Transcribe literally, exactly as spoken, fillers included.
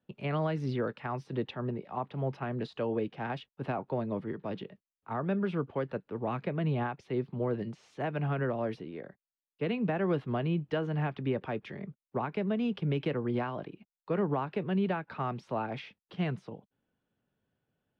He analyzes your accounts to determine the optimal time to stow away cash without going over your budget. Our members report that the Rocket Money app saved more than seven hundred dollars a year. Getting better with money doesn't have to be a pipe dream. Rocket Money can make it a reality. Go to rocketmoney dot com slash cancel.